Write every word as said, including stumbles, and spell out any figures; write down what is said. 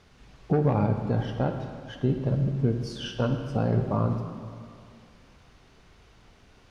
Oberhalb der Stadt steht der mittels Standseilbahn